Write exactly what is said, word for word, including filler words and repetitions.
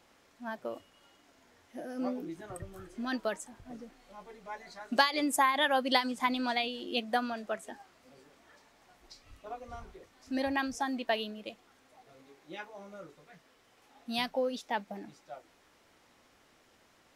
उहाँको मनपर्छ हजुर। बालेन शाह र रवि लामिछाने मलाई एकदम मनपर्छ। मेरो नाम सन्दीपा घिमिरे। यहाँको स्टाफ भनौँ।